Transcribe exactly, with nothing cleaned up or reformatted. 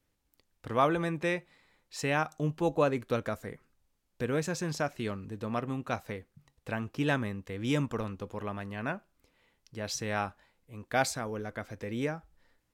Probablemente sea un poco adicto al café, pero esa sensación de tomarme un café tranquilamente, bien pronto por la mañana, ya sea en casa o en la cafetería,